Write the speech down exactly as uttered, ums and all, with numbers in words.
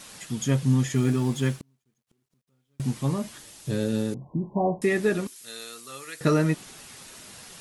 bulacak mı, şöyle olacak mı falan. Ee, bir tavsiye ederim. Ee, Laura Calamity